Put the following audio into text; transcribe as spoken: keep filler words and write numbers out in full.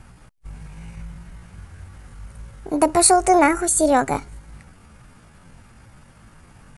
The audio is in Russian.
Да пошел ты нахуй, Серега.